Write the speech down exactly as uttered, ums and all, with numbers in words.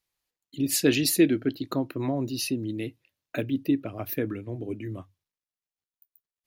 Il s'agissait de petits campements disséminés, habités par un faible nombre d'humains.